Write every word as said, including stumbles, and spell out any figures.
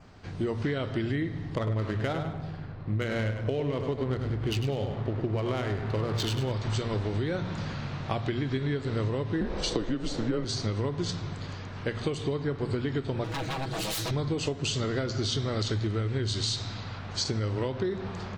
η οποία απειλεί πραγματικά με όλο αυτόν τον εθνικισμό που κουβαλάει, τον ρατσισμό, την ξενοφοβία, απειλεί την ίδια την Ευρώπη, στοχεύει στη διάλυση της Ευρώπης, εκτός του ότι αποτελεί και το μακρύ του συστήματος, όπου συνεργάζεται σήμερα σε κυβερνήσεις στην Ευρώπη